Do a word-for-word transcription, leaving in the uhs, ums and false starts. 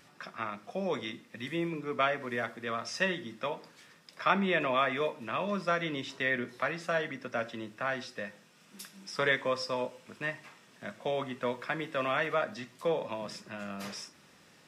講義リビングバイブル訳では、正義と神への愛をなおざりにしているパリサイ人たちに対して、それこそですね、公義と神との愛は実行